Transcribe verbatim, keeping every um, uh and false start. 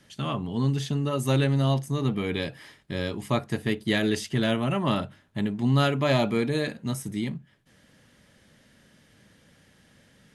Tamam mı? Onun dışında Zalem'in altında da böyle e, ufak tefek yerleşkeler var ama hani bunlar baya böyle nasıl diyeyim?